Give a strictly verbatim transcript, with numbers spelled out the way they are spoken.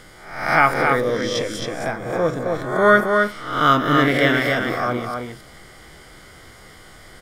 halfway those shifts back and forth and forth and forth, um, and then again, again, the audience.